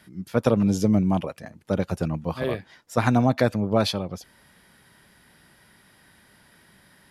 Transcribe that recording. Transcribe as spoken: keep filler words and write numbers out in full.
فترة من الزمن مرت يعني بطريقة أو بأخرى. صح أنها ما كانت مباشرة بس